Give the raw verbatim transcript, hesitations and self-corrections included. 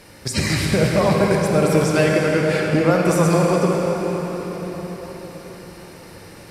Romanis nors ir sveikina, kad Juventusas man būtų